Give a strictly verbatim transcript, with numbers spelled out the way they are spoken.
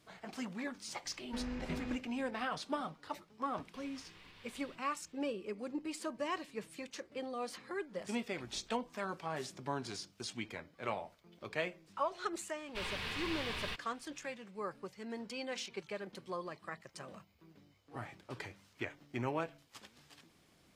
and play weird sex games that everybody can hear in the house. Mom, cover, Mom, please. If you ask me, it wouldn't be so bad if your future in-laws heard this. Do me a favor, just don't therapize the Burnses this weekend at all, okay? All I'm saying is a few minutes of concentrated work with him and Dina, she could get him to blow like Krakatoa. Right, okay, yeah. You know what?